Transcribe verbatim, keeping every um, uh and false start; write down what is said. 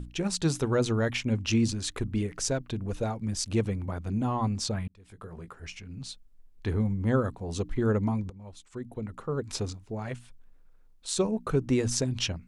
Just as the resurrection of Jesus could be accepted without misgiving by the non-scientific early Christians, to whom miracles appeared among the most frequent occurrences of life, so could the ascension,